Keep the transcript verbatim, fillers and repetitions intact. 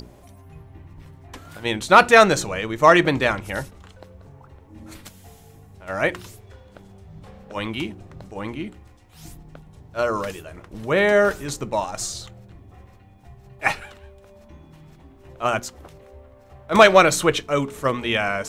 I mean, it's not down this way. We've already been down here. Alright. Boingy. Boingy. Alrighty then. Where is the boss? Oh, that's... I might want to switch out from the uh,